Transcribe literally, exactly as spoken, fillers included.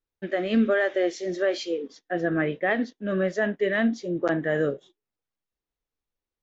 En tenim vora tres-cents vaixells, els americans només en tenen cinquanta-dos.